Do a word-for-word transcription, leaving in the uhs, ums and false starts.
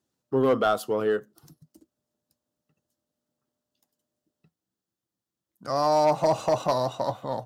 We're going basketball here. Oh,